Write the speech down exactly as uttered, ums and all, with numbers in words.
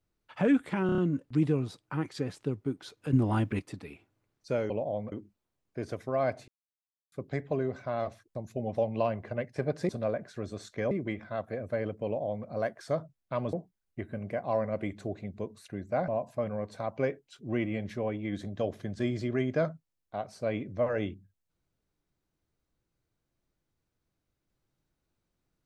How can readers access their books in the library today? So on, there's a variety. For people who have some form of online connectivity, and Alexa is a skill, we have it available on Alexa, Amazon. You can get R N I B Talking Books through that smartphone or a tablet. Really enjoy using Dolphin's Easy Reader. That's a very